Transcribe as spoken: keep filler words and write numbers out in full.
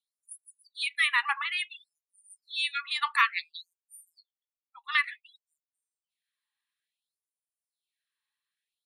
คิดในนั้นมันไม่ได้มีที่ว่าพี่ต้องการอย่างนี้หนูก็เลยทำ